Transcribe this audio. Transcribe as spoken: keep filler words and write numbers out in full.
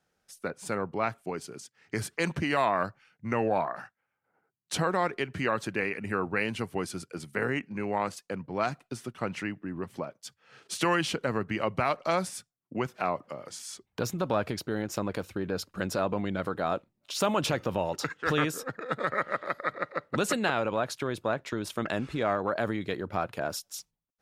that center Black voices is N P R Noir. Turn on N P R today and hear a range of voices as very nuanced and Black as the country we reflect. Stories should never be about us without us. Doesn't the Black Experience sound like a three-disc Prince album we never got? Someone check the vault, please. Listen now to Black Stories, Black Truths from N P R wherever you get your podcasts.